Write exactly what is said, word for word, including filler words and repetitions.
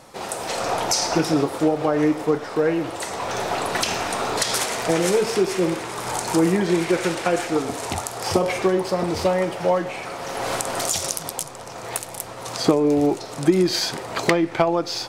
This is a four by eight foot tray. And in this system, we're using different types of substrates on the science barge. So these clay pellets